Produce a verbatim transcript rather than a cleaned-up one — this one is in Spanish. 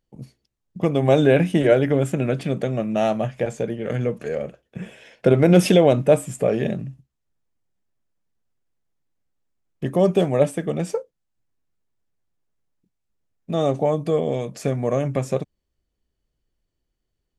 Cuando me da alergia y vale como es en la noche no tengo nada más que hacer y creo que es lo peor. Pero al menos si lo aguantaste, está bien. ¿Y cómo te demoraste con eso? No, ¿cuánto se demoró en pasar?